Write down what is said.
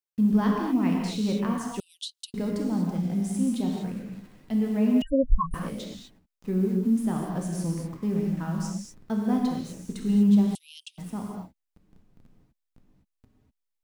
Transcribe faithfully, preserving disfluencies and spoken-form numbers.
In black and white, she had asked George to go to London and see Geoffrey, and arrange for a passage, through himself as a sort of clearing-house, of letters between Geoffrey and herself.